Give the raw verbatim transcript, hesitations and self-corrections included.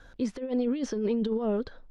Is there any reason in the world